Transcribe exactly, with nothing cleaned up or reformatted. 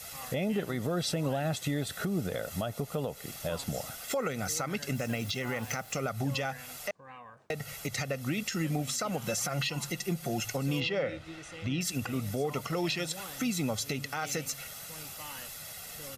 Aimed at reversing last year's coup there, Michael Kaloki has more. Following a summit in the Nigerian capital, Abuja, it had agreed to remove some of the sanctions it imposed on Niger. These include border closures, freezing of state assets,